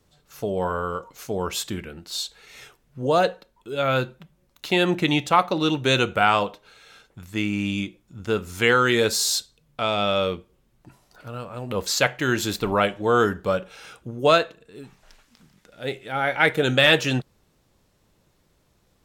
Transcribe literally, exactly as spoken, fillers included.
for for students. What, uh, Kim, can you talk a little bit about the the various uh, I don't I don't know if sectors is the right word, but what I I, I can imagine